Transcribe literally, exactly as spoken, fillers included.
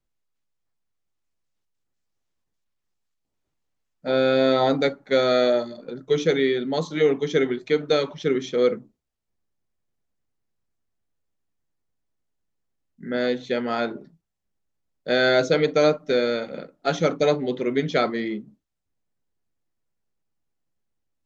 آه عندك آه الكشري المصري والكشري بالكبدة والكشري بالشاورما. ماشي يا معلم. آه أسامي تلات آه أشهر تلات مطربين شعبيين.